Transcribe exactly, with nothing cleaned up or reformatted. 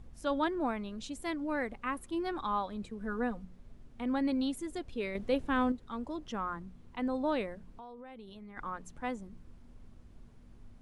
So one morning she sent word asking them all into her room, and when the nieces appeared they found Uncle John and the lawyer already in their aunt's presence.